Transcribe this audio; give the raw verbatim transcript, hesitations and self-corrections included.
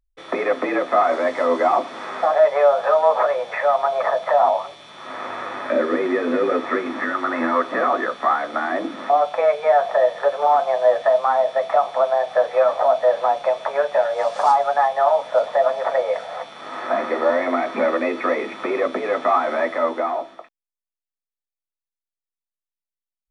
Peter, Peter five, Echo Golf. Radio Zulu three, Germany Hotel. Uh, Radio Zulu three, Germany Hotel, you're five nine. Okay, yes, uh, good morning. This is my, the complement of your phone is my computer. You're five nine also, seventy-three. Thank you very much, seventy-three. Peter, Peter five, Echo Golf.